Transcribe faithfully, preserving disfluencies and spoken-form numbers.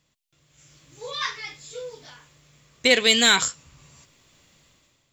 первый нах